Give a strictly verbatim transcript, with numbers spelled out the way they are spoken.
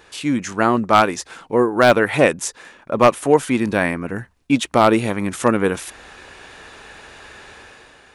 huge round bodies, or rather heads, about four feet in diameter, each body having in front of it a